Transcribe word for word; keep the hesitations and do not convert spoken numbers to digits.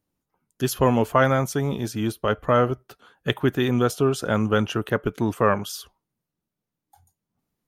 This form of financing is used by private equity investors and venture capital firms.